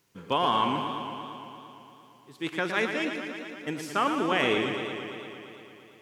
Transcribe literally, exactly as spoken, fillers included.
bomb is because I think in some way